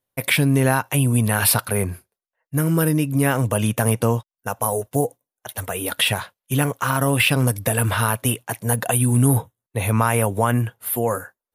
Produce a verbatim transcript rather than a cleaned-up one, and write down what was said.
Action nila ay winasak rin. Nang marinig niya ang balitang ito, napaupo at napaiyak siya. Ilang araw siyang nagdalamhati at nag-ayuno. Nehemiah one four.